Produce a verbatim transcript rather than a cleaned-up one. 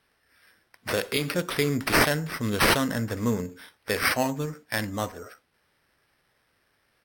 The Inca claimed descent from the sun and the moon, their father and mother.